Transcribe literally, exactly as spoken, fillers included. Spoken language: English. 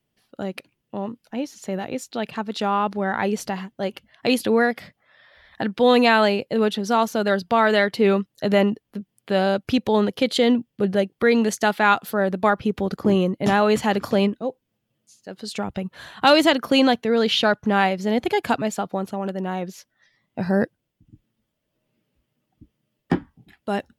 like, well, I used to say that. I used to like have a job where I used to ha- like, I used to work at a bowling alley, which was also, there was a bar there too. And then the, the people in the kitchen would like bring the stuff out for the bar people to clean. And I always had to clean. Oh, stuff was dropping. I always had to clean like the really sharp knives. And I think I cut myself once on one of the knives. It hurt. But